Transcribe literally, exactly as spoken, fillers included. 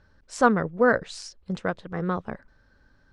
"Some are worse," interrupted my mother.